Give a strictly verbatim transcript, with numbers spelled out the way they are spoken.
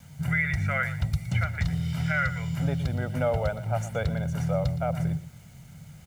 Really sorry. Traffic terrible. Literally moved nowhere in the past thirty minutes or so. Absolutely